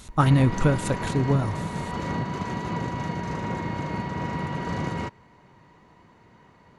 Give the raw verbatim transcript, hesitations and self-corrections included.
I know perfectly well.